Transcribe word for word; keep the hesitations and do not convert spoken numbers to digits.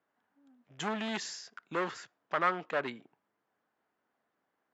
Julius loves Panang Curry.